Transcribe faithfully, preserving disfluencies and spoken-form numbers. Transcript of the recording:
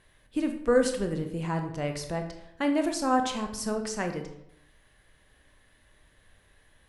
He'd have burst with it if he hadn't, I expect. I never saw a chap so excited.